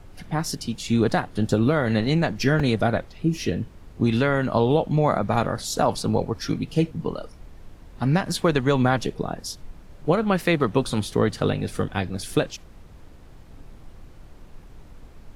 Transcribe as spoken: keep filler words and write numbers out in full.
capacity to adapt and to learn, and in that journey of adaptation we learn a lot more about ourselves and what we're truly capable of. And that's where the real magic lies. One of my favorite books on storytelling is from Agnes Fletcher.